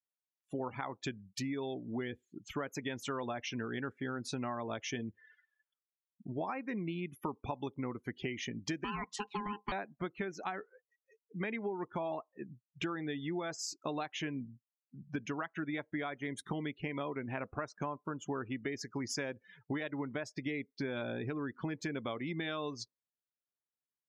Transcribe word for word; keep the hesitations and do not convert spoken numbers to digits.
for how to deal with threats against our election or interference in our election. Why the need for public notification? Did they articulate that? Because I, many will recall during the U S election, the director of the F B I, James Comey, came out and had a press conference where he basically said we had to investigate uh, Hillary Clinton about emails.